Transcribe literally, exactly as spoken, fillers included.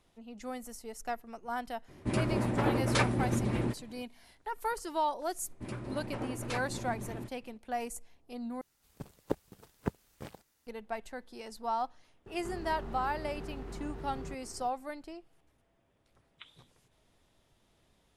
He joins us via Skype from Atlanta. Hey, thanks for joining us from Pricing, Mister Dean. Now, first of all, let's look at these airstrikes that have taken place in North by Turkey as well. Isn't that violating two countries' sovereignty?